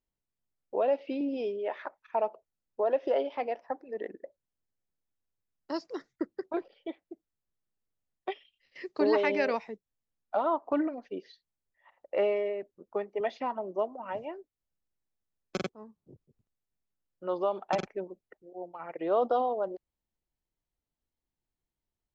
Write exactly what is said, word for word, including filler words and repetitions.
ولا في ح- حركة، ولا في اي حاجة، الحمد لله. اصلا كل حاجة و راحت. اه كله مفيش. آه كنت ماشية على نظام معين، اه. نظام اكل ومع الرياضة ولا؟